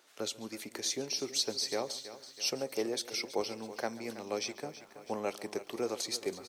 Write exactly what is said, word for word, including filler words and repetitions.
Les modificacions substancials són aquelles que suposen un canvi en la lògica o en l'arquitectura del sistema.